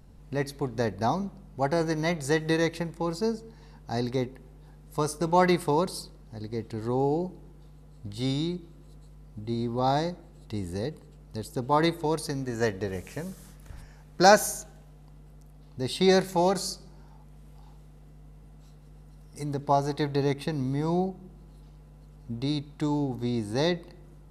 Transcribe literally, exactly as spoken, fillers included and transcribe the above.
Let us put that down. What are the net z direction forces? I will get first the body force, I will get rho g dy dz, that is the body force in the z direction, plus the shear force in the positive direction mu d two v z